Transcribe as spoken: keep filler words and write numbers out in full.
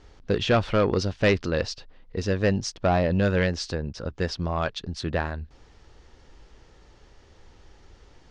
That Joffre was a fatalist is evinced by another instance of this march in Sudan.